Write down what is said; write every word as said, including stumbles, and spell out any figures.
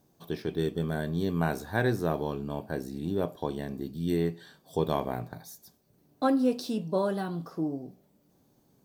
شده به معنی مظهر زوال ناپذیری و پایندگی خداوند هست. آن یکی بالم کو